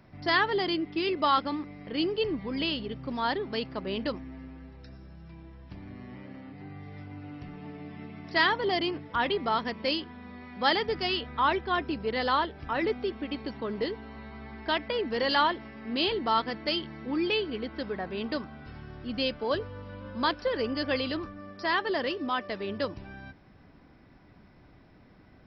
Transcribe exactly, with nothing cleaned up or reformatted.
டிராவலரின் கீழ்பாகம் ரிங்கின் உள்ளே இருக்குமாறு வைக்க வேண்டும். டிராவலரின் அடிபாகத்தை வலது கை ஆள்காட்டி விரலால் அழுத்தி பிடித்துக் கொண்டு கட்டை விரலால் மேல் பாகத்தை உள்ளே இழுத்துவிட வேண்டும். இதேபோல் மற்ற ரிங்குகளிலும் டிராவலரை மாட்ட வேண்டும்.